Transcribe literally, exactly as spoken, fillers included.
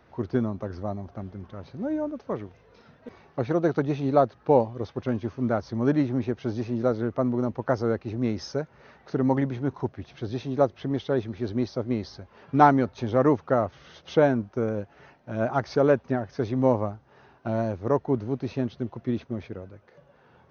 kurtyną tak zwaną w tamtym czasie. No i on otworzył. Ośrodek to dziesięć lat po rozpoczęciu fundacji. Modliliśmy się przez dziesięć lat, żeby Pan Bóg nam pokazał jakieś miejsce, które moglibyśmy kupić. Przez dziesięć lat przemieszczaliśmy się z miejsca w miejsce. Namiot, ciężarówka, sprzęt, akcja letnia, akcja zimowa. W roku dwutysięcznym kupiliśmy ośrodek.